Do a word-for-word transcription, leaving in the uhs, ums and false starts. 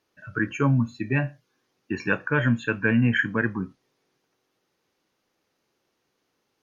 Обречем мы себя, если откажемся от дальнейшей борьбы.